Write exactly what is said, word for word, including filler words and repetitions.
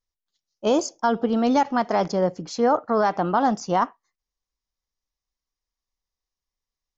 És el primer llargmetratge de ficció rodat en valencià